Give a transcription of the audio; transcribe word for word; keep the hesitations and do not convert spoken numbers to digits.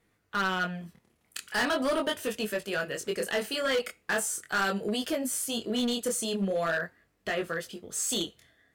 Um, I'm a little bit fifty-fifty on this because I feel like as um, we can see, we need to see more diverse people. See,